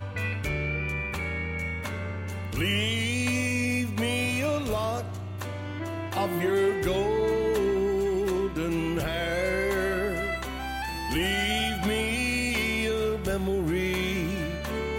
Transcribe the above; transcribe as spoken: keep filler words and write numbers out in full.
Leave me a lot of your golden hair. Leave me a memory